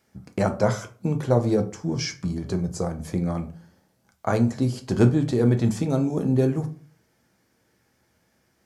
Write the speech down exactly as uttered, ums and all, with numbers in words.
erdachten Klaviatur spielte mit seinen Fingern. Eigentlich dribbelte er mit den Fingern nur in der Luft.